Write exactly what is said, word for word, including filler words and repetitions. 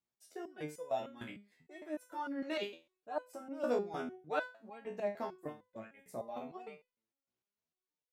still makes a lot of money. If it's Connor Nate, that's another one. What? Where did that come from? But it's a lot of money.